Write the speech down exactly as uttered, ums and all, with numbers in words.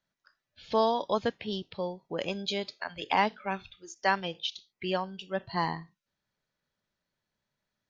Four other people were injured and the aircraft was damaged beyond repair.